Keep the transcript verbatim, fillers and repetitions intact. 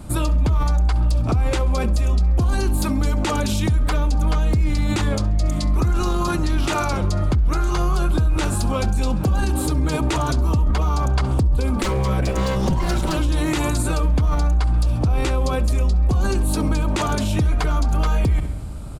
А я водил пальцами по щекам твоим. Прошлого не жаль, прошлого для нас. Водил пальцами по губам. Ты говорила ложь, ложь не есть обман. А я водил пальцами по щекам твоим.